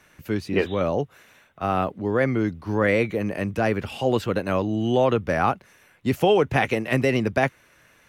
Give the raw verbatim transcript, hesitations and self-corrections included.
Fusi yes. as well. Uh, Waremu Greg and, and David Hollis, who I don't know a lot about. Your forward pack, and, and then in the back,